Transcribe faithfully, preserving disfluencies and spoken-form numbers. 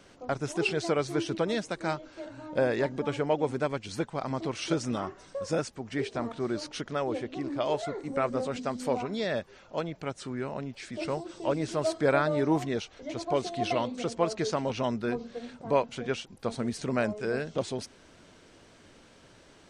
artystycznie jest coraz wyższy. To nie jest taka, jakby to się mogło wydawać, zwykła amatorszyzna. Zespół gdzieś tam, który skrzyknęło się kilka osób i prawda, coś tam tworzą. Nie, oni pracują, oni ćwiczą, oni są wspierani również przez polski rząd, przez polskie samorządy, bo przecież to są instrumenty, to są